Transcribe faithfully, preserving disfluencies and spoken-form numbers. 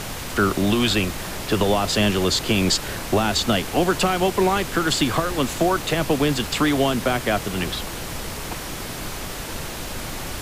after losing to the Los Angeles Kings last night. Overtime open line courtesy Heartland Ford. Tampa wins at three one. Back after the news.